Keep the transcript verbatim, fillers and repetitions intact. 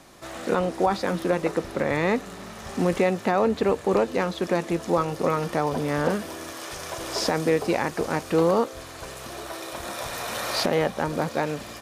lengkuas yang sudah digeprek, kemudian daun jeruk purut yang sudah dibuang tulang daunnya. Sambil diaduk-aduk, saya tambahkan